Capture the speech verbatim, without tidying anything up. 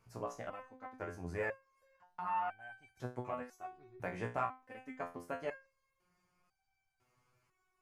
co vlastně anarchokapitalismus je a na jakých předpokladech staví. Takže ta kritika v podstatě